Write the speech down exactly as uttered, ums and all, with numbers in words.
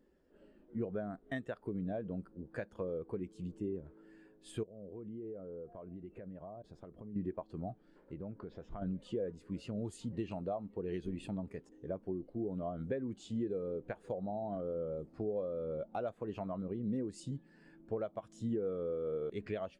urbain intercommunal, donc où quatre euh, collectivités euh, seront reliés euh, par le biais des caméras. Ça sera le premier du département et donc ça sera un outil à la disposition aussi des gendarmes pour les résolutions d'enquête. Et là pour le coup on aura un bel outil de performant euh, pour euh, à la fois les gendarmeries mais aussi pour la partie euh, éclairage